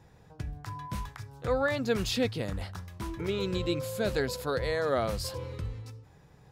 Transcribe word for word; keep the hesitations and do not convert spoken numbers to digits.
A random chicken. Me needing feathers for arrows.